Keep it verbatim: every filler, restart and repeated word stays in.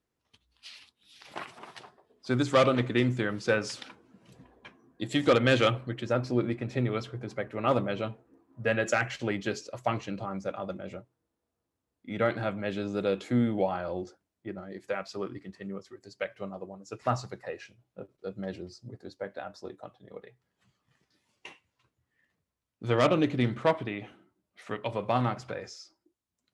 So this Radon-Nikodym theorem says, if you've got a measure which is absolutely continuous with respect to another measure, then it's actually just a function times that other measure. You don't have measures that are too wild, you know, if they're absolutely continuous with respect to another one. It's a classification of, of measures with respect to absolute continuity. The Radon-Nikodym property for, of a Banach space